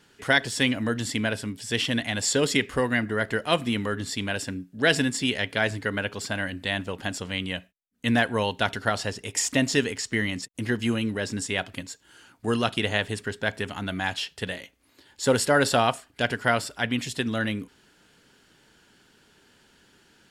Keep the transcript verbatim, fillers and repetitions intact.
practicing emergency medicine physician and associate program director of the emergency medicine residency at Geisinger Medical Center in Danville, Pennsylvania. In that role, Doctor Kraus has extensive experience interviewing residency applicants. We're lucky to have his perspective on the match today. So to start us off, Doctor Kraus, I'd be interested in learning